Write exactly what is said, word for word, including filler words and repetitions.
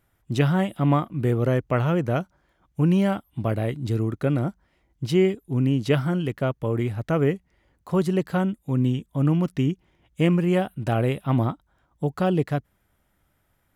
ᱡᱟᱦᱟᱸᱭ ᱟᱢᱟᱜ ᱵᱮᱣᱨᱟᱭ ᱯᱟᱲᱦᱟᱣ ᱮᱫᱟ, ᱩᱱᱤᱭᱟᱜ ᱵᱟᱰᱟᱭ ᱡᱟᱹᱨᱩᱲ ᱠᱟᱱᱟ ᱡᱮ ᱩᱱᱤ ᱡᱟᱦᱟᱸᱱ ᱞᱮᱠᱟ ᱯᱟᱣᱲᱤ ᱦᱟᱛᱟᱣᱮ ᱠᱷᱚᱡ ᱞᱮᱠᱷᱟᱱ ᱩᱱᱤ ᱚᱱᱩᱢᱚᱛᱤ ᱮᱢ ᱨᱮᱭᱟᱜ ᱫᱟᱲᱮ ᱟᱢᱟᱜ ᱚᱠᱟ ᱞᱮᱠᱟᱛᱮ